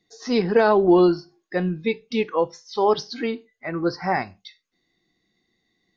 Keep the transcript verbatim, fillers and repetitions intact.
Sihra was convicted of sorcery and was hanged.